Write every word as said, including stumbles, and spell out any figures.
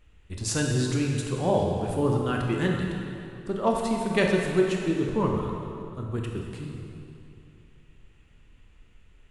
to send his dreams to all before the night be ended, but oft he forgetteth which be the poor man, and which be the king.